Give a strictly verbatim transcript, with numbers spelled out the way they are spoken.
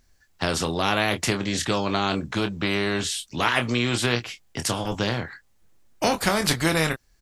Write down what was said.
has a lot of activities going on, good beers, live music. It's all there. All kinds of good entertainment.